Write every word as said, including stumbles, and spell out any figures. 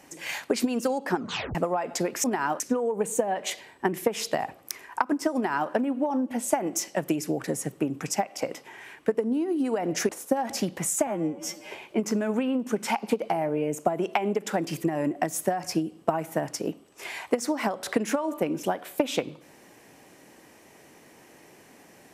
which means all countries have a right to explore, now, explore, research and fish there. Up until now, only one percent of these waters have been protected, but the new U N treaty thirty percent into marine protected areas by the end of twenty thirty, known as thirty by thirty. This will help to control things like fishing.